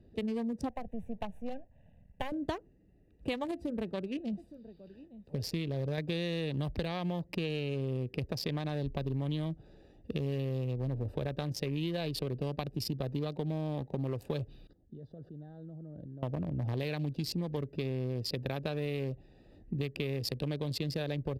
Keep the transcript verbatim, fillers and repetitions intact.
tenido mucha participación, tanta que hemos hecho un récord Guinness. Pues sí, la verdad que no esperábamos que, que esta Semana del Patrimonio eh, bueno, pues fuera tan seguida y sobre todo participativa como, como lo fue. Y eso al final nos, nos, bueno, nos alegra muchísimo porque se trata de, de que se tome conciencia de la importancia